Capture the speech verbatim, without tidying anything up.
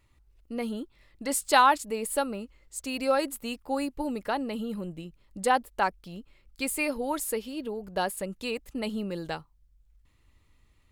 ਨਹੀਂ, ਡਿਸਚਾਰਜ ਦੇ ਸਮੇਂ ਸਟੀਰੌਇਡਜ਼ ਦੀ ਕੋਈ ਭੂਮਿਕਾ ਨਹੀਂ ਹੁੰਦੀ ਜਦ ਤੱਕ ਕੀ ਕਿਸੇ ਹੋਰ ਸਹੀ ਰੋਗ ਦਾ ਸੰਕੇਤ ਨਹੀਂ ਮਿਲਦਾ।